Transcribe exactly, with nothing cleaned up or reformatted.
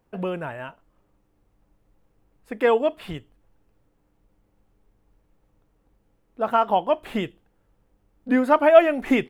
เบอร์ไหนอะสเกลก็ผิดราคาของก็ผิดดิวซัพพลายเออร์ยังผิด